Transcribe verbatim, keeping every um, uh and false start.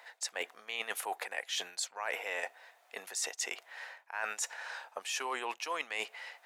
to make meaningful connections right here in the city. And I'm sure you'll join me